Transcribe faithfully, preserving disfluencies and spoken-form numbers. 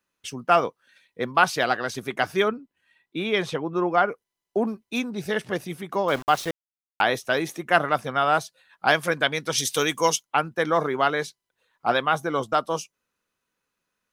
resultado en base a la clasificación y, en segundo lugar, un índice específico en base a estadísticas relacionadas a enfrentamientos históricos ante los rivales, además de los datos